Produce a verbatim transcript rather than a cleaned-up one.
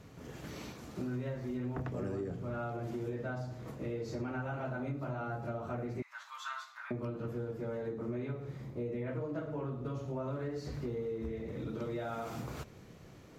Buenos días, Guillermo. Buenos días. Para Blanquivioletas, eh, semana larga también para trabajar distintas cosas, también con el trofeo de Ciudad Valladolid por medio. Eh, te quería preguntar por dos jugadores que el otro día